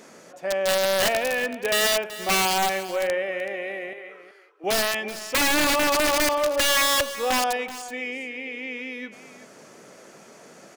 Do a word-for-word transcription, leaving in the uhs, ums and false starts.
tendeth my way. When sorrows like sea